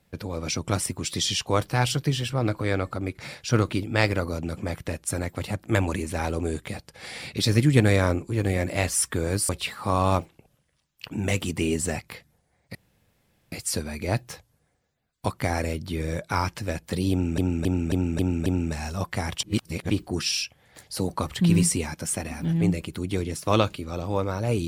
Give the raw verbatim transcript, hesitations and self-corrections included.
olvasok klasszikust is, és kortársat is, és vannak olyanok, amik sorok így megragadnak, megtetszenek, vagy hát memorizálom őket. És ez egy ugyanolyan, ugyanolyan eszköz, hogyha megidézek egy szöveget, akár egy átvett rim, rim, rim, rim, rim, rimmel, akár pikus szókapcs kiviszi át a szerelmet. Mm. Mindenki tudja, hogy ezt valaki valahol már leír.